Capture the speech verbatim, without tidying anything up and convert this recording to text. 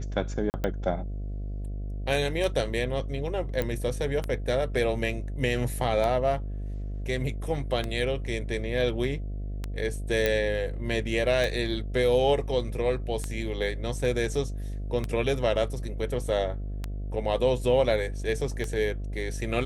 amistad se vio afectada. En el mío también, no, ninguna amistad se vio afectada, pero me, me enfadaba que mi compañero que tenía el Wii este me diera el peor control posible. No sé, de esos controles baratos que encuentras a como a dos dólares, esos que se que si no